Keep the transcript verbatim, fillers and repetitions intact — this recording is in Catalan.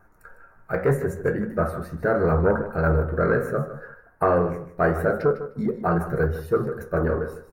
Aquest esperit va suscitar l'amor a la naturalesa, al paisatge i a les tradicions espanyoles.